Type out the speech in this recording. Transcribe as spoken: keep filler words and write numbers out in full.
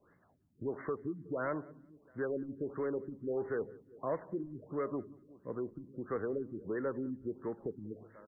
Noch vor fünf Jahren wäre diese so eine Prognose ausgelöst worden, aber in diesem Verhältnis des Wählerwillens wird Gott sei Dank